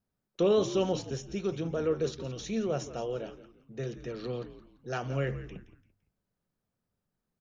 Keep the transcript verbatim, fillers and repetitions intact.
Todos somos testigos de un valor desconocido hasta ahora, del terror, la muerte.